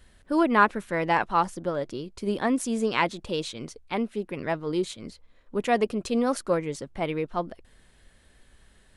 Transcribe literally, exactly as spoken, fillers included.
Who would not prefer that possibility to the unceasing agitations and frequent revolutions, which are the continual scourges of petty republics?